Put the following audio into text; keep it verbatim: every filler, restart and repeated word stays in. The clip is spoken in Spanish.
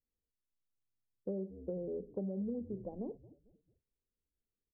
este, como música, ¿no?